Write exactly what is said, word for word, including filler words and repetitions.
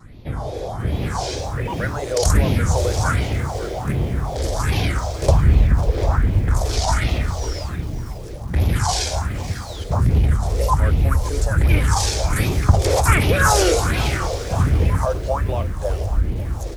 Friendly Hellstorm missile inbound. Hardpoint locked down.